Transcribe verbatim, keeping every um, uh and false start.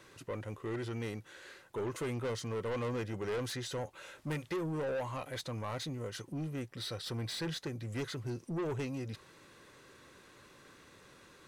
Bond, han kørte sådan en Goldfinger og sådan noget. Der var noget med et jubilæum sidste år. Men derudover har Aston Martin jo altså udviklet sig som en selvstændig virksomhed, uafhængig af de